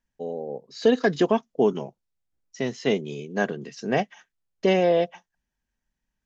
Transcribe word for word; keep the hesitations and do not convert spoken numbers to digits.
おそれが女学校の先生になるんですね。で、